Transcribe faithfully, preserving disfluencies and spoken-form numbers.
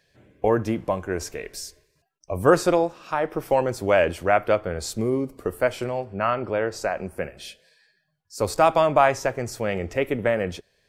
or deep bunker escapes. A versatile, high-performance wedge wrapped up in a smooth, professional, non-glare satin finish. So stop on by Second Swing and take advantage